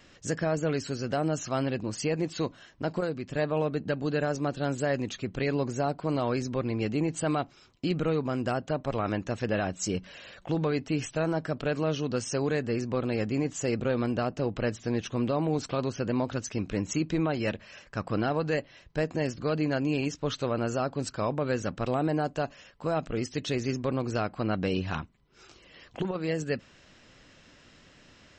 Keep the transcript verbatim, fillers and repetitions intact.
Zakazali su za danas vanrednu sjednicu na kojoj bi trebalo da bude razmatran zajednički prijedlog zakona o izbornim jedinicama i broju mandata parlamenta federacije. Klubovi tih stranaka predlažu da se urede izborne jedinice i broj mandata u predstavničkom domu u skladu sa demokratskim principima jer, kako navode, petnaest godina nije ispoštovana zakonska obaveza parlamenata koja proističe iz izbornog zakona B i H. Klubovi S D